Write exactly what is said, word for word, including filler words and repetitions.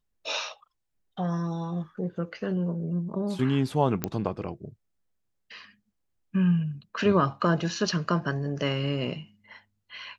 아, 그게 그렇게 되는 거군요. 어, 증인 소환을 못 한다더라고. 음, 그리고 음, 아까 뉴스 잠깐 봤는데,